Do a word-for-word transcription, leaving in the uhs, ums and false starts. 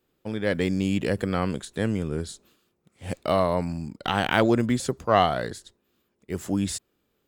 only that they need economic stimulus. Um, I, I wouldn't be surprised if we